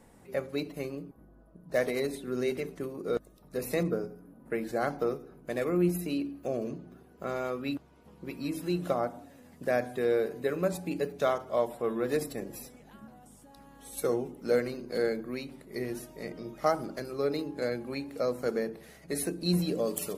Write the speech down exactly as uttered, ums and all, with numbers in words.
everything that is relative to uh, the symbol. For example, whenever we see Om, uh, we, we easily got that uh, there must be a talk of uh, resistance. So learning uh, Greek is important, and learning uh, Greek alphabet is so easy also.